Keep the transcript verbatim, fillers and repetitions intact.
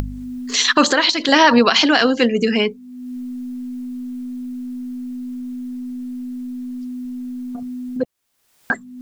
هو بصراحة شكلها بيبقى حلو قوي في الفيديوهات.